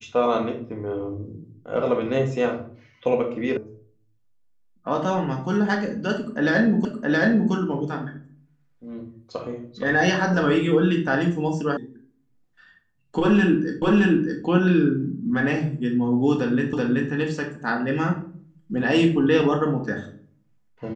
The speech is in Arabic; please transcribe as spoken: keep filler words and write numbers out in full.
بيشتغل على النت م- أغلب الناس يعني، الطلبة الكبيرة. اه طبعا، مع كل حاجه دلوقتي العلم كل العلم كله موجود على النت. مم. صحيح يعني صحيح. اي حد لما يجي يقول لي التعليم في مصر وحش، كل ال... كل ال... كل المناهج الموجوده اللي انت اللي انت نفسك تتعلمها من اي كليه بره متاحه.